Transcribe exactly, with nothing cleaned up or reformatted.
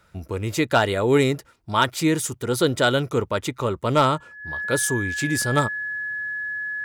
कंपनीचे कार्यावळींत माचयेर सूत्रसंचालन करपाची कल्पना म्हाका सोयीची दिसना.